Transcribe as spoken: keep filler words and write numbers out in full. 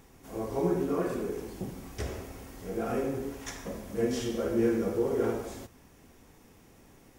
Aber kommen die Leute wirklich? Ich habe ja einen Menschen bei mir im Labor gehabt,